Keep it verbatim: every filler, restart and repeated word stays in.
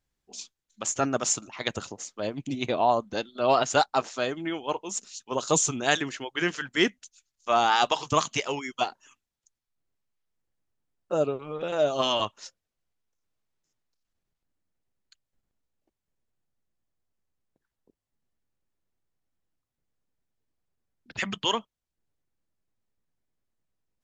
بستنى بس الحاجه تخلص فاهمني. اقعد اللي هو اسقف فاهمني وارقص، بالاخص ان اهلي مش موجودين في البيت، فباخد راحتي قوي بقى. اه. بتحب الذره؟